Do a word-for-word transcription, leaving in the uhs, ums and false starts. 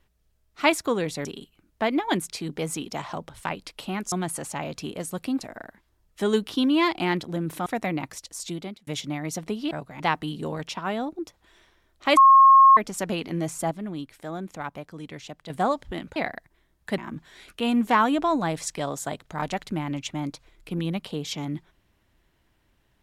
High schoolers are busy, but no one's too busy to help fight cancer. Lymphoma Society is looking for the Leukemia and Lymphoma for their next Student Visionaries of the Year program. Would that be your child? High schoolers participate in this seven-week philanthropic leadership development prayer. Could gain valuable life skills like project management, communication,